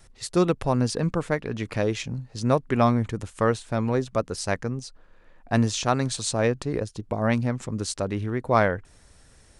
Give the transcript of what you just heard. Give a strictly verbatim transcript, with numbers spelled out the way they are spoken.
He stood upon his imperfect education, his not belonging to the first families but the seconds, and his shunning society as debarring him from the study he required.